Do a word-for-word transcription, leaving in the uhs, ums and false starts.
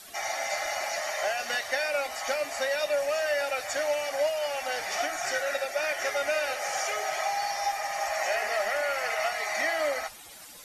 And McAdams comes the other way on a two-on-one and shoots it into the back of the net.